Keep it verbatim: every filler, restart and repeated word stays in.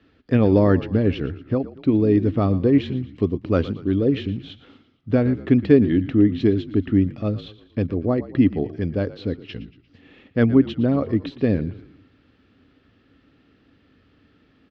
in a large measure, helped to lay the foundation for the pleasant relations that have continued to exist between us and the white people in that section, and which now extend